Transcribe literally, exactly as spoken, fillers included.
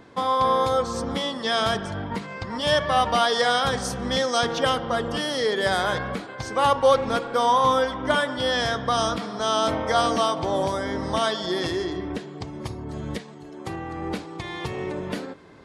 Менять, не побоясь в мелочах потерять, свободно только небо над головой моей.